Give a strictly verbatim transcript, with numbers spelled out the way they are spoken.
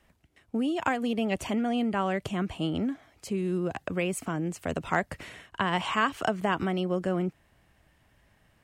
We are leading a ten million dollars campaign to raise funds for the park. Uh, half of that money will go in